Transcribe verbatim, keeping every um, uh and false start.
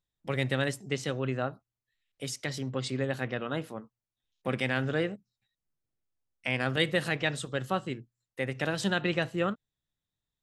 Porque en tema de, de seguridad es casi imposible de hackear un iPhone. Porque en Android, en Android te hackean súper fácil. Te descargas una aplicación